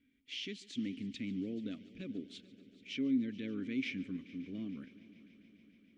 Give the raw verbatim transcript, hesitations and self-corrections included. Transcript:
Schists may contain rolled-out pebbles, showing their derivation from a conglomerate.